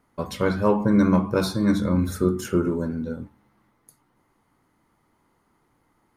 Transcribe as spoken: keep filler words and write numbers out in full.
Al tried helping them by passing his own foot through the window.